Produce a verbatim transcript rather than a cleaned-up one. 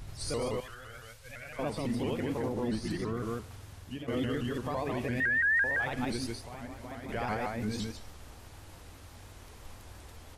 So, if someone's looking for a receiver, you know, you're, you're probably thinking, well, I can just find my guy in this